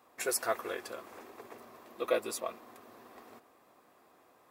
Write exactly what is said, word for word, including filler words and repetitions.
interest calculator. Look at this one.